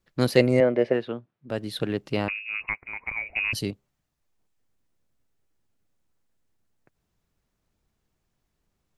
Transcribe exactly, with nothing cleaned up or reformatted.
No sé ni de dónde es eso. Vallisoletia. Sí.